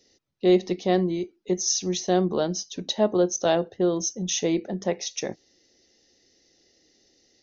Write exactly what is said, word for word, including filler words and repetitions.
gave the candy its resemblance to tablet-style pills in shape and texture.